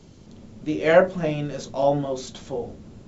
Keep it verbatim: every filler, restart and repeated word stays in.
The airplane is almost full.